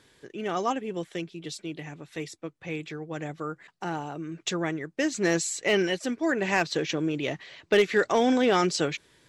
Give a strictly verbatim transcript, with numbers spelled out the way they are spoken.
You know, a lot of people think you just need to have a Facebook page or whatever um, to run your business, and it's important to have social media. But if you're only on social